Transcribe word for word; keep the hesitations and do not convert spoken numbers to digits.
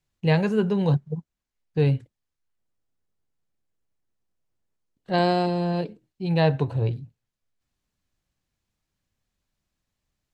两个字的动物很多。对，呃，应该不可以。